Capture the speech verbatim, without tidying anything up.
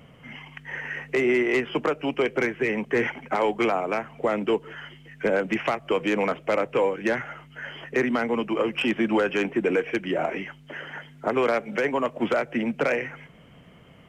e, e soprattutto è presente a Oglala quando eh, di fatto avviene una sparatoria e rimangono due, uccisi due agenti dell'F B I. Allora vengono accusati in tre